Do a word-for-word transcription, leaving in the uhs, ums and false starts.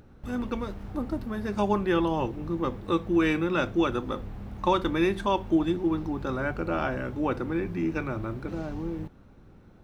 ไม่มันก็ไม่มันก็จะไม่ใช่เขาคนเดียวหรอกมันคือแบบเออกูเองนั่นแหละกูอาจจะแบบเขาอาจจะไม่ได้ชอบกูที่กูเป็นกูแต่แรกก็ได้อะกูอาจจะไม่ได้ดีขนาดนั้นก็ได้เว้ย